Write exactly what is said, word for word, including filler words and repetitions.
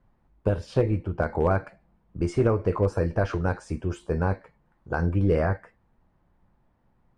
Pertsegitutakoak, bizirauteko zailtasunak zituztenak, langileak...